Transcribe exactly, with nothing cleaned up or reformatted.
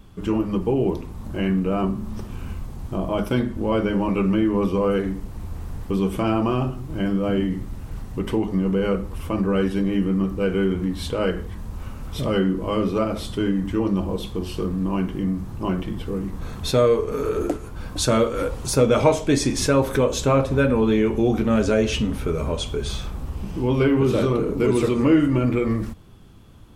Joined the board, and um, uh, I think why they wanted me was I was a farmer, and they were talking about fundraising even at that early stage. So I was asked to join the hospice in nineteen ninety-three. So, uh, so, uh, so the hospice itself got started then, or the organisation for the hospice? Well, there was, was a, there was a movement in